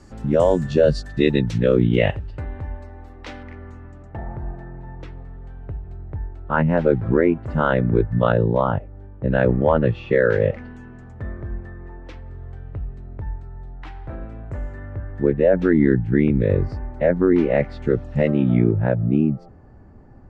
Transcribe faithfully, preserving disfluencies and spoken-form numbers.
Y'all just didn't know yet. I have a great time with my life, and I wanna share it. Whatever your dream is, every extra penny you have needs